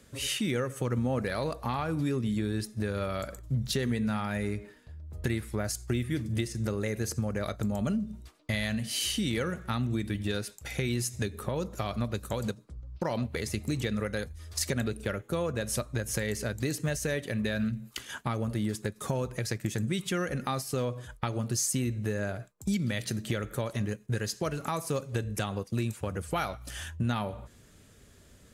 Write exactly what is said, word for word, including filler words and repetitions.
Here for the model, I will use the Gemini three Flash Preview. This is the latest model at the moment. And here I'm going to just paste the code, uh, not the code, the prompt, basically generate a scannable Q R code that's, that says uh, this message, and then I want to use the code execution feature, and also I want to see the image of the Q R code and the, the response, and also the download link for the file. Now,